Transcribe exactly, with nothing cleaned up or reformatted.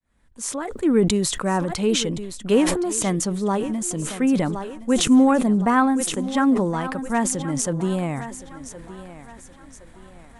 The slightly reduced gravitation gave him a sense of lightness and freedom, which more than balanced the jungle-like oppressiveness of the air.